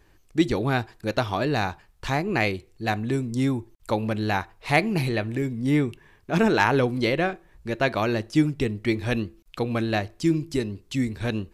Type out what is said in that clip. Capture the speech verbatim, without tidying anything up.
Ví dụ ha, người ta hỏi là tháng này làm lương nhiêu, còn mình là tháng này làm lương nhiêu. Đó, nó lạ lùng vậy đó. Người ta gọi là chương trình truyền hình, còn mình là chương trình truyền hình.